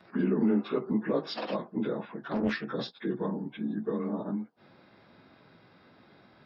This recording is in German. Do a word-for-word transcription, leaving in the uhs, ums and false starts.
Spiel um den dritten Platz traten der afrikanische Gastgeber und die Iberer an.